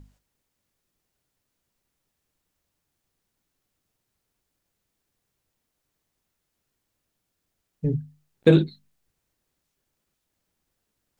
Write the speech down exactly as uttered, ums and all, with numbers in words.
في ال-